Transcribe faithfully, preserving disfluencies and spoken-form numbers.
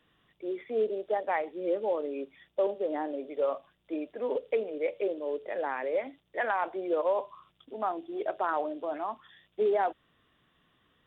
ဒီစီဒီတက်ကရဲဘော်တွေသုံးစင်ကနေပြီးတော့ဒီသူတို့အိမ်နေတဲ့အိမ်ကိုတက်လာတယ်တက်လာပြီးတော့ဦးမောင်ကြီးအပါဝင်ပေါ့နော်ဒီရောက်